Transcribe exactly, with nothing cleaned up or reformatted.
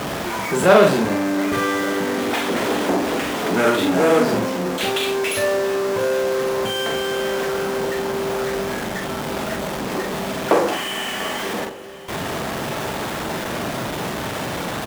Za rodzinę. Za rodzinę. Za rodzinę.